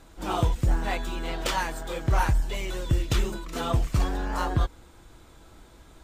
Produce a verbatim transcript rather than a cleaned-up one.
Packing and blocks with rocks, little do you know. I'm a